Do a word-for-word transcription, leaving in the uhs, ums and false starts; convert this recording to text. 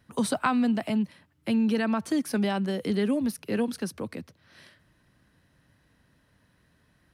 Och så använda en, en grammatik som vi hade i det romiska, romska språket.